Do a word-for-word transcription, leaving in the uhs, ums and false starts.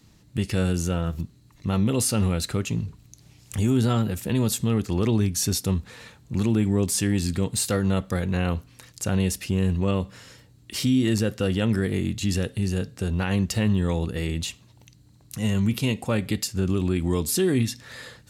because uh, my middle son, who I was coaching, he was on, if anyone's familiar with the Little League system, Little League World Series is going, starting up right now. It's on E S P N. Well, he is at the younger age. He's at he's at the nine, ten-year-old age. And we can't quite get to the Little League World Series